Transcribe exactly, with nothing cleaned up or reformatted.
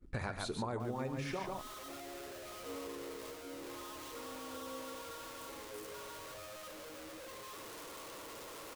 Perhaps at my wine shop.